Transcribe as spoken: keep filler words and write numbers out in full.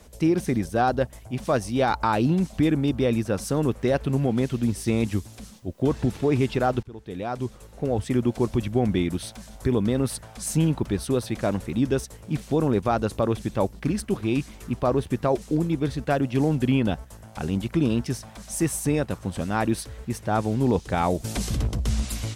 terceirizada e fazia a impermeabilização no teto no momento do incêndio. O corpo foi retirado pelo telhado com auxílio do Corpo de Bombeiros. Pelo menos cinco pessoas ficaram feridas e foram levadas para o Hospital Cristo Rei e para o Hospital Universitário de Londrina. Além de clientes, sessenta funcionários estavam no local.